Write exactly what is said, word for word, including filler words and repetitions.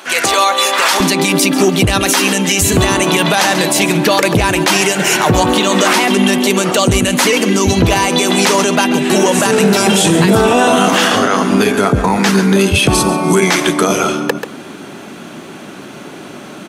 내 혼자 김치국이나 마시는 짓은 아니길 바라면 지금 걸어가는 길은 I walking on the heaven 느낌은 떨리는 지금 누군가에게 위로를 받고 구원받는 기분 바람 네가 없는 이 시선 위를 걸어